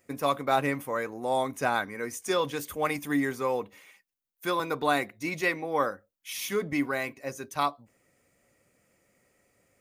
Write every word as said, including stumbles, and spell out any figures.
Been talking about him for a long time. You know, he's still just twenty-three years old. Fill in the blank. D J Moore should be ranked as a top